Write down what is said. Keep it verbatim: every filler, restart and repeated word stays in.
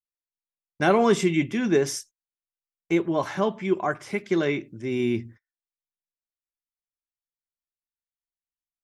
Not only should you do this, it will help you articulate the